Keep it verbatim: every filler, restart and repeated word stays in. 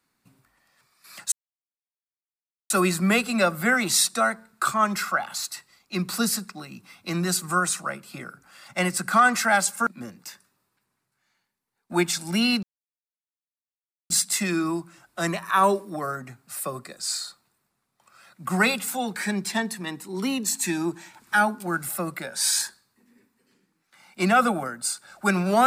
So he's making a very stark contrast implicitly in this verse right here. And it's a contrast for treatment, which leads to an outward focus. Grateful contentment leads to outward focus. In other words, when one